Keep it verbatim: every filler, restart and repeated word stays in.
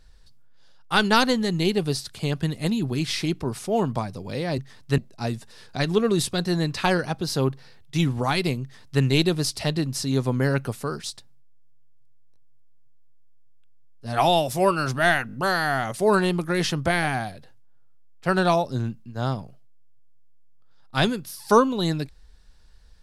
I'm not in the nativist camp in any way, shape, or form, by the way. I that I've I literally spent an entire episode deriding the nativist tendency of America First. That all foreigners bad, blah, foreign immigration bad. Turn it all in. No. I'm firmly in the